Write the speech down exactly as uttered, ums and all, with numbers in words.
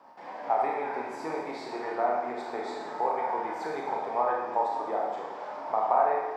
Avevo intenzione, disse, di rivelarvi io stesso, di pormi in condizione di continuare il vostro viaggio, ma pare